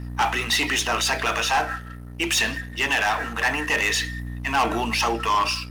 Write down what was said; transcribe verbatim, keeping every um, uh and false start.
A principis del segle passat, Ibsen generà un gran interès en alguns autors